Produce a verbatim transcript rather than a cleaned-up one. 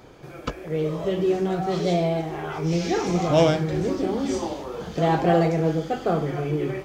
Dionne faisait en maison, en maison, après, après la guerre de quatorze.